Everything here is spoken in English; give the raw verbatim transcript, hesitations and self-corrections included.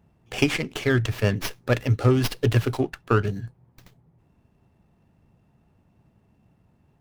patient care defense, but imposed a difficult burden.